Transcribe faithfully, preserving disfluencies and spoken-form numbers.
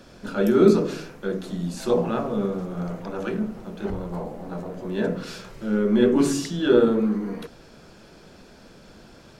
Trailleuse, euh, qui sort là euh, en avril, peut-être en avant-première, euh, mais aussi euh,